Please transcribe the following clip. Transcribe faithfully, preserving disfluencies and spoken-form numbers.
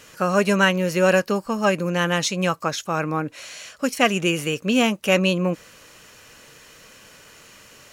A hagyományőrző aratók a hajdúnánási Nyakasfarmon, hogy felidézzék, milyen kemény munka